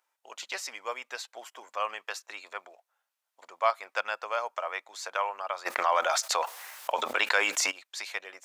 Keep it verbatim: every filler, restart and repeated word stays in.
Určitě si vybavíte spoustu velmi pestrých webů. V dobách internetového pravěku se dalo narazit na ledasco. Od blikajících psychedelických